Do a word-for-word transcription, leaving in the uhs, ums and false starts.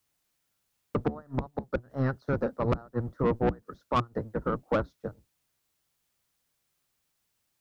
The boy mumbled an answer that allowed him to avoid responding to her question.